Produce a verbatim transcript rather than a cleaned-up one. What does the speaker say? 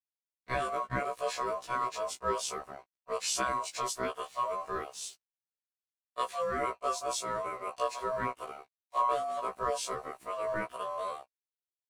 We have an artificial intelligence breast server, which sounds just like a human breast. If you run a business owner with digital marketing, you may need a breast server for the marketing need.